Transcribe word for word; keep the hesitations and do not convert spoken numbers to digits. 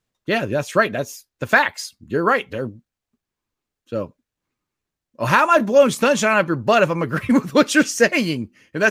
Yeah, that's right. That's the facts. You're right. They're so. Oh, how am I blowing sunshine up your butt if I'm agreeing with what you're saying? And that's